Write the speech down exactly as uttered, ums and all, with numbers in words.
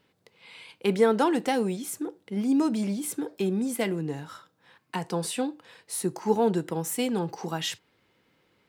Eh bien, dans le taoïsme, l'immobilisme est mis à l'honneur. Attention, ce courant de pensée n'encourage